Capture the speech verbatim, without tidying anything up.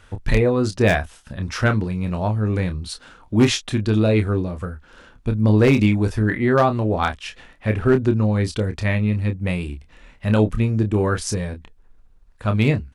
pale as death, and trembling in all her limbs, wished to delay her lover. But Milady, with her ear on the watch, had heard the noise D'Artagnan had made, and opening the door said, "Come in."